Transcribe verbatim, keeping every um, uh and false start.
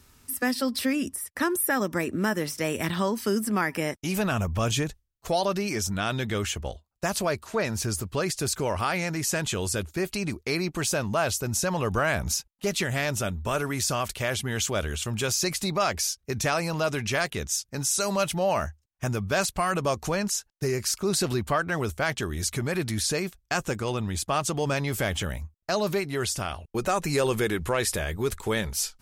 Special treats. Come celebrate Mother's Day at Whole Foods Market. Even on a budget, quality is non-negotiable. That's why Quince is the place to score high-end essentials at fifty to eighty percent less than similar brands. Get your hands on buttery soft cashmere sweaters from just sixty bucks, Italian leather jackets, and so much more. And the best part about Quince, they exclusively partner with factories committed to safe, ethical, and responsible manufacturing. Elevate your style without the elevated price tag with Quince.